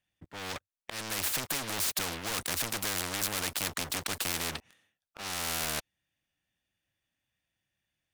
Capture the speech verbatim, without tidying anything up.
people, and they think they will still work. I think that there's a reason why they can't be duplicated. Uh,